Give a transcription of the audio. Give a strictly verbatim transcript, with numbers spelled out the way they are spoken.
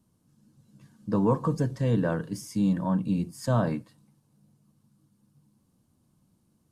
The work of the tailor is seen on each side.